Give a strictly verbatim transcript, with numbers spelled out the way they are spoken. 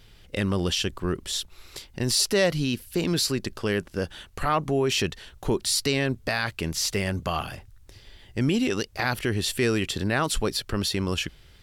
and militia groups. Instead, he famously declared that the Proud Boys should, quote, stand back and stand by. Immediately after his failure to denounce white supremacy and militia